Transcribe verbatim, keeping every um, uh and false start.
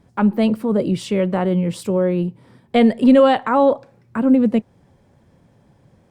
I'm thankful that you shared that in your story. And you know what? I'll, I don't even think